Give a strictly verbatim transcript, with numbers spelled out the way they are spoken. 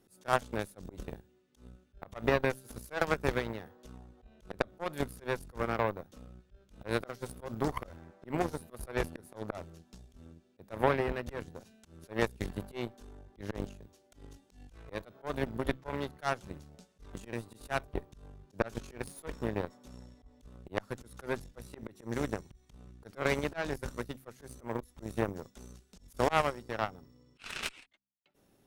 страшное событие. А победа СССР в этой войне – это подвиг советского народа. Это торжество духа и мужества советских солдат. Это воля и надежда советских детей и женщин. И этот подвиг будет помнить каждый, и через десятки, и даже через сотни лет. И я хочу сказать спасибо тем людям, которые не дали захватить фашистам русскую землю. Слава ветеранам!